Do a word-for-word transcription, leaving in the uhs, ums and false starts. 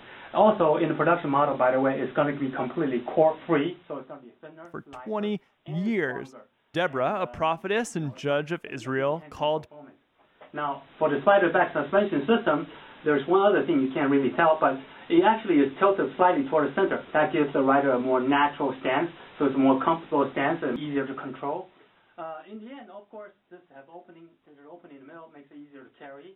Also, in the production model, by the way, it's going to be completely core-free, so it's going to be thinner. For twenty years, Deborah, a prophetess and judge of Israel, called. Now, for the spider-back suspension system, there's one other thing you can't really tell, but it actually is tilted slightly toward the center. That gives the rider a more natural stance, so it's a more comfortable stance and easier to control. Uh, in the end, of course, this has opening, there's an opening in the middle, makes it easier to carry.